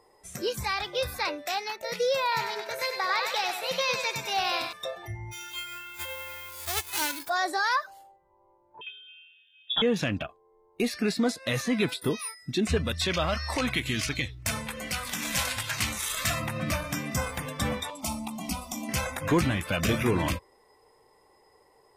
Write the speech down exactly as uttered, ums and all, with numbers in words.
ये सारे गिफ्ट संता ने तो दिए, हम इनके साथ बाहर कैसे खेल सकते हैं? Dear Santa, इस क्रिसमस ऐसे गिफ्ट्स दो जिनसे बच्चे बाहर खोल के खेल सकें। Good night fabric roll on.